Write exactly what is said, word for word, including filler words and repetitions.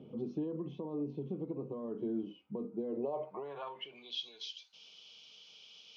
Disabled some of the certificate authorities, but they're not greyed out in this list.